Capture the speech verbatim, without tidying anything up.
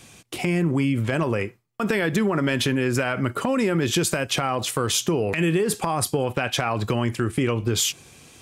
Can we ventilate? One thing I do want to mention is that meconium is just that child's first stool, and it is possible if that child's going through fetal distress